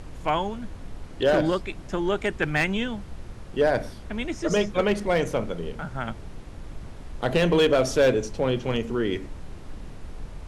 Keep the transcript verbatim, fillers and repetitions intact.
phone yes. to look at, to look at the menu? Yes. I mean, it's just... Let me, let me explain something to you. Uh-huh. I can't believe I've said it's twenty twenty-three